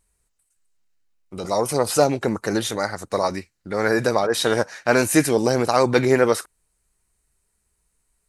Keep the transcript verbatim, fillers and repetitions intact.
ده العروسه نفسها ممكن ما اتكلمش معاها في الطلعه دي، اللي هو انا ايه ده، معلش انا انا نسيت والله، متعود باجي هنا بس.